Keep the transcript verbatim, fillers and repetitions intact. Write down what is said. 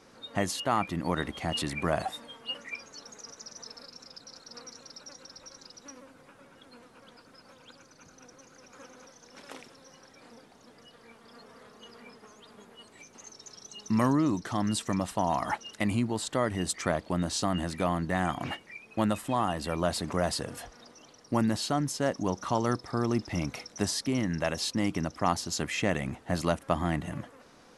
has stopped in order to catch his breath. Maru comes from afar, and he will start his trek when the sun has gone down, when the flies are less aggressive. When the sunset will color pearly pink the skin that a snake in the process of shedding has left behind him.